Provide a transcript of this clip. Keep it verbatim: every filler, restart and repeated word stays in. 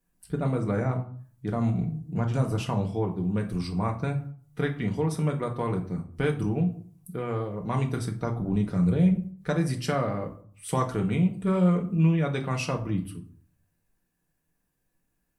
Când am mers la ea, eram, imaginează așa un hol de un metru jumate, trec prin hol să merg la toaletă. Pe drum, m-am intersectat cu bunica Andrei, care zicea soacră-mi că nu i-a declanșat brițul.